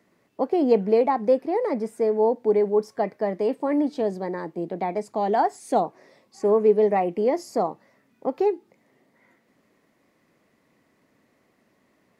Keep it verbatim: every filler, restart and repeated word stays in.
Okay okay, ये blade आप देख रहे हो ना, जिससे वो पूरे वुड्स कट करते फर्नीचर्स बनाते, तो that is called a saw. So we will write here saw. Okay